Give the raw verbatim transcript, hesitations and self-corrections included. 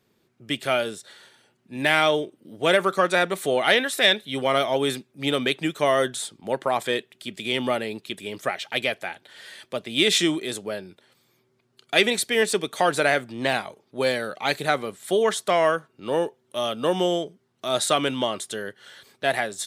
because now whatever cards I had before, I understand you want to always, you know, make new cards, more profit, keep the game running, keep the game fresh. I get that. But the issue is when I even experienced it with cards that I have now, where I could have a four-star nor, uh, normal uh, summon monster that has